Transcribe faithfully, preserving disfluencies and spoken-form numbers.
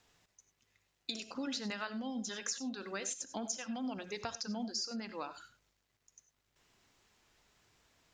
Il coule généralement en direction de l'ouest, entièrement dans le département de Saône-et-Loire.